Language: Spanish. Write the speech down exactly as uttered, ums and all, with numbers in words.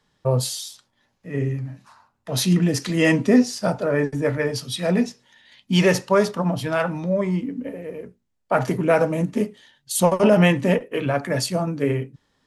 los eh, posibles clientes a través de redes sociales y después promocionar muy eh, particularmente solamente la creación de